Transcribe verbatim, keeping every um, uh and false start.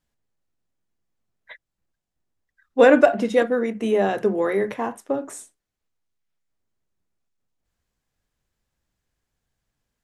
What about, did you ever read the uh the Warrior Cats books?